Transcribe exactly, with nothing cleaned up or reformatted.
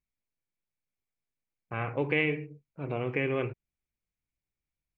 À ok, hoàn toàn ok luôn.